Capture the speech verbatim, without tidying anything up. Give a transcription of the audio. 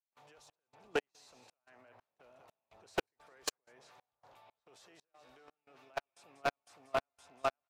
just at least some time at uh, Pacific Raceways. So she's out doing the laps and laps and laps and laps